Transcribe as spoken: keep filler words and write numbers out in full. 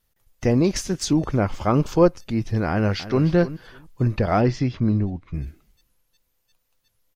Der nächste Zug nach Frankfurt geht in einer Stunde und dreißig Minuten.